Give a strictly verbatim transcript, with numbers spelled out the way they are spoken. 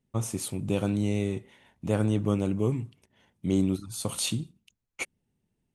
C'est son dernier, dernier bon album, mais il nous a sorti